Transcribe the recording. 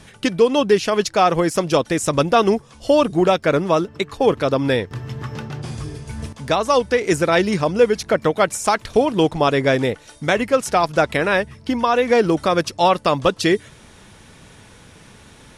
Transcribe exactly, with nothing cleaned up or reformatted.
ਕਿ ਦੋਨੋਂ ਦੇਸ਼ਾਂ ਵਿਚਕਾਰ ਹੋਏ ਸਮਝੌਤੇ ਸੰਬੰਧਾਂ ਨੂੰ ਹੋਰ ਗੂੜਾ ਕਰਨ ਵੱਲ ਇੱਕ ਹੋਰ ਕਦਮ ਨੇ। ਗਾਜ਼ਾ ਉੱਤੇ ਇਜ਼ਰਾਈਲੀ ਹਮਲੇ ਵਿੱਚ ਘੱਟੋ-ਘੱਟ ਸੱਠ ਹੋਰ ਲੋਕ ਮਾਰੇ ਗਏ ਨੇ। ਮੈਡੀਕਲ ਸਟਾਫ ਦਾ ਕਹਿਣਾ ਹੈ ਕਿ ਮਾਰੇ ਗਏ ਲੋਕਾਂ ਵਿੱਚ ਔਰਤਾਂ, ਬੱਚੇ